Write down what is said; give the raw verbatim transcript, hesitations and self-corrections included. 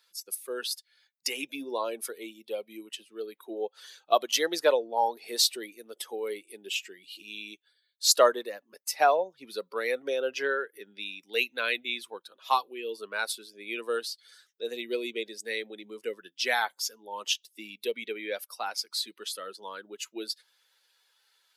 It's the first debut line for A E W, which is really cool. Uh, but Jeremy's got a long history in the toy industry. He started at Mattel. He was a brand manager in the late nineties, worked on Hot Wheels and Masters of the Universe. And then he really made his name when he moved over to Jakks and launched the W W F Classic Superstars line, which was